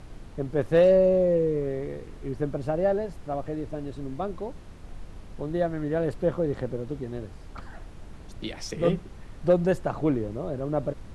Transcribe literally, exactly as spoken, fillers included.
Empecé, hice empresariales, trabajé diez años en un banco. Un día me miré al espejo y dije, pero ¿tú quién eres? ¿Y así? ¿Dónde, ¿Dónde está Julio? ¿No? Era una persona